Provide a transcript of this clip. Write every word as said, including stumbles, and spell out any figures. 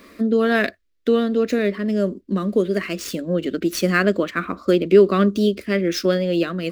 多了多伦多这儿它那个芒果做的还行，我觉得比其他的果茶好喝一点，比我刚刚第一开始说的那个杨梅